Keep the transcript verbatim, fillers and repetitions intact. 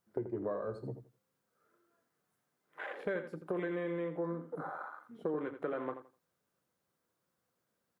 teki varsin. Se, että se tuli niin, niin kuin suunnittelematta